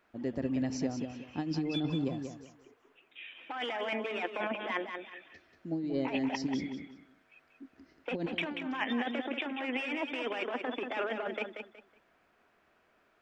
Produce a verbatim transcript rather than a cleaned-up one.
Determinación. Angie, buenos días. Hola, buen día, ¿cómo están? Muy bien, Angie. Te bueno. escucho, no te escucho muy bien, así que igual cosa si tarde en contestar.